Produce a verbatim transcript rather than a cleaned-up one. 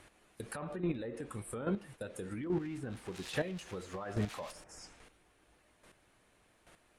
The company later confirmed that the real reason for the change was rising costs.